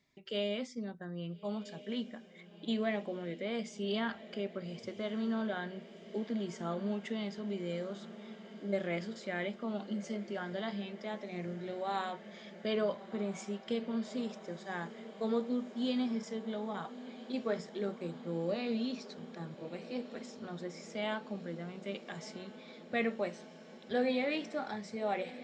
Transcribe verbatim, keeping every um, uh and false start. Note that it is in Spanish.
qué es, sino también cómo se aplica. Y bueno, como yo te decía, que pues este término lo han utilizado mucho en esos videos de redes sociales como incentivando a la gente a tener un glow up, pero, pero en sí, ¿qué consiste? O sea, ¿cómo tú tienes ese glow up? Y pues lo que yo he visto, tampoco es que pues no sé si sea completamente así, pero pues lo que yo he visto han sido varias